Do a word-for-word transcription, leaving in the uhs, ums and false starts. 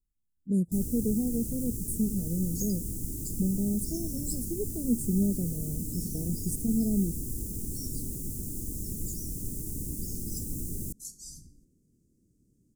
네. 발표도 하고 서로 같이 다니는데 뭔가 사람이 항상 소속감이 중요하잖아요. 그래서 나랑 비슷한 사람이